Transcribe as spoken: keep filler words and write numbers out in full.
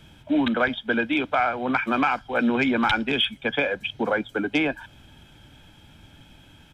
تكون رئيس بلديه، ونحن نعرف انه هي ما عندهاش الكفاءه باش تكون رئيس بلديه.